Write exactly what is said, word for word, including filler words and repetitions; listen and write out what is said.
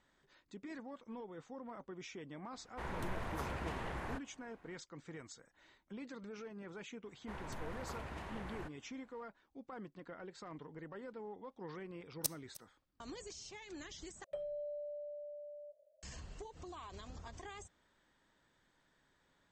Теперь вот новая форма оповещения масс от Марины. Уличная пресс-конференция. Лидер движения в защиту Химкинского леса Евгения Чирикова у памятника Александру Грибоедову в окружении журналистов. Мы защищаем наш леса по планам от раз.